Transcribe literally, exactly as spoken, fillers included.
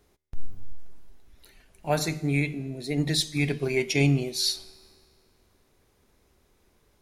Isaac Newton was indisputably a genius.